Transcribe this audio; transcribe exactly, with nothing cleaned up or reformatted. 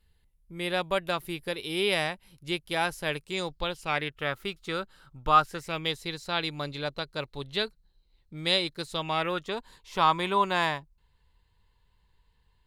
मेरा बड्डा फिकर एह् ऐ जे क्या सड़कें उप्पर सारी ट्रैफिक च बस्स समें सिर साढ़ी मंजला तक्कर पुज्जग। में इक समारोह् च शामल होना ऐ।